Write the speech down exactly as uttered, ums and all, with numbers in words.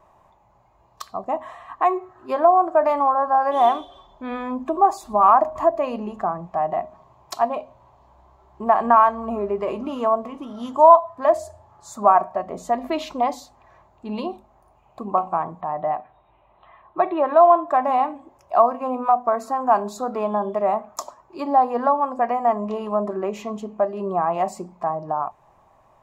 Okay. And ಎಲ್ಲೋ ಒಂದು ಕಡೆ ನೋಡೋದಾದರೆ ತುಂಬ ಸ್ವಾರ್ಥತೆ ಇಲ್ಲಿ ಕಾಣ್ತಾ ಇದೆ. ಅದೇ ನಾನು ಹೇಳಿದೆ, ಇಲ್ಲಿ ಒಂದು ರೀತಿ ಈಗೋ ಪ್ಲಸ್ ಸ್ವಾರ್ಥತೆ, ಸೆಲ್ಫಿಶ್ನೆಸ್ ಇಲ್ಲಿ ತುಂಬ ಕಾಣ್ತಾ ಇದೆ. ಬಟ್ ಎಲ್ಲೋ ಒಂದು ಕಡೆ ಅವ್ರಿಗೆ ನಿಮ್ಮ ಪರ್ಸನ್ಗೆ ಅನಿಸೋದೇನೆಂದರೆ, ಇಲ್ಲ ಎಲ್ಲೋ ಒಂದು ಕಡೆ ನನಗೆ ಈ ಒಂದು ರಿಲೇಷನ್ಶಿಪ್ಪಲ್ಲಿ ನ್ಯಾಯ ಸಿಗ್ತಾ ಇಲ್ಲ,